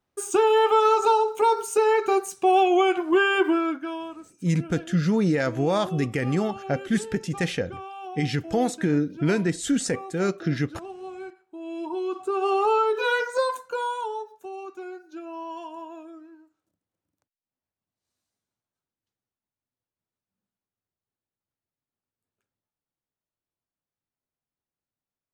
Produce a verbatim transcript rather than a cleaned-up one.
Il peut toujours y avoir des gagnants à plus petite échelle. Et je pense que l'un des sous-secteurs que je